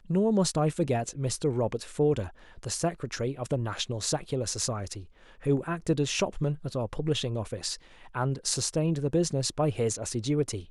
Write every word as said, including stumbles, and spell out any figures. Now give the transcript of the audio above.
Nor must I forget Mister Robert Forder, the secretary of the National Secular Society, who acted as shopman at our publishing office, and sustained the business by his assiduity.